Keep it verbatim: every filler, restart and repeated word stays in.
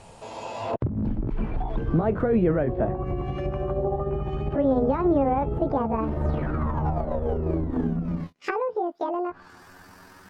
Micro Europa. Bringing young Europe together. Hallo, hier ist Jelena.